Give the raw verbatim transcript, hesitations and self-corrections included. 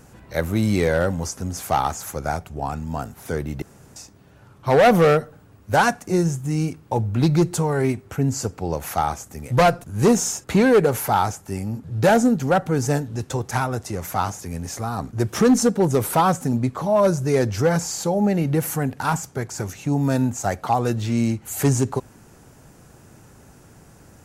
Every year, Muslims fast for that one month, thirty days. However, that is the obligatory principle of fasting. But this period of fasting doesn't represent the totality of fasting in Islam. The principles of fasting, because they address so many different aspects of human psychology, physical